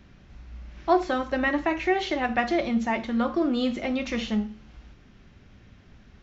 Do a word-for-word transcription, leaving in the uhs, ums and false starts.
Also, the manufacturers should have better insight to local needs and nutrition.